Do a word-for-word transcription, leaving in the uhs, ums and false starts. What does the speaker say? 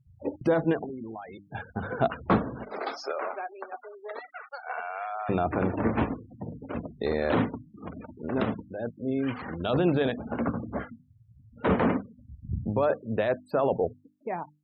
It's definitely light. So. Does that mean nothing's in it? Uh, nothing. Yeah. No, that means nothing's in it. But that's sellable. Yeah.